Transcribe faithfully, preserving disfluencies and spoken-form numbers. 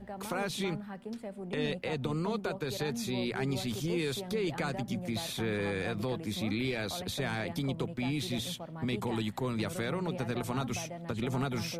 εκφράσει ε, εντονότατες έτσι ανησυχίες και οι κάτοικοι της, ε, εδώ της Ηλίας σε κινητοποιήσεις με οικολογικό ενδιαφέρον, ότι τα τηλέφωνά τους, τα τηλέφωνά τους